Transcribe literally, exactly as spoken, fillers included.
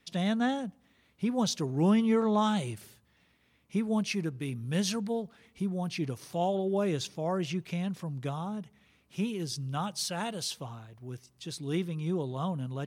Understand that? He wants to ruin your life. He wants you to be miserable. He wants you to fall away as far as you can from God. He is not satisfied with just leaving you alone and letting